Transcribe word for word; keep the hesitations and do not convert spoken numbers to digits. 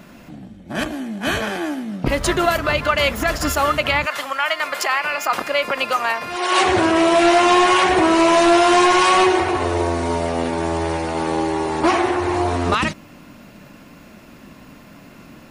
H two R பைக்கோட exhaust sound கேட்கறதுக்கு முன்னாடி நம்ம சேனலை சப்ஸ்கிரைப் பண்ணிக்கோங்க.